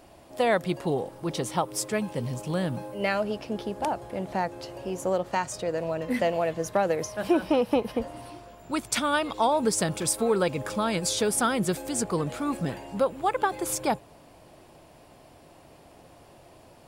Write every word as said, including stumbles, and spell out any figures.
therapy pool, which has helped strengthen his limb. Now he can keep up. In fact, he's a little faster than one of, than one of his brothers. With time, all the center's four-legged clients show signs of physical improvement. But what about the skeptics?